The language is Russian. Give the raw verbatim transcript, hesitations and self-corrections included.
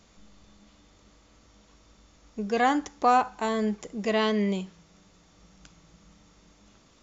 grandpa and granny